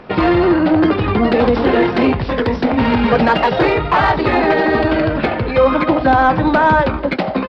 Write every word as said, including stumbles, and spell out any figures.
Baby, sugar sweet, sugar sweet, but not as sweet as you. You're the pulse of your mind.